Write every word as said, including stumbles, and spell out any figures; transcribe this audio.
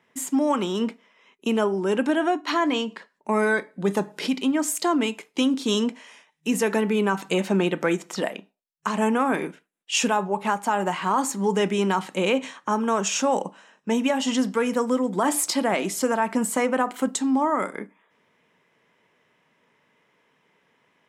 This morning, in a little bit of a panic or with a pit in your stomach, thinking, is there going to be enough air for me to breathe today? I don't know. Should I walk outside of the house? Will there be enough air? I'm not sure. Maybe I should just breathe a little less today so that I can save it up for tomorrow.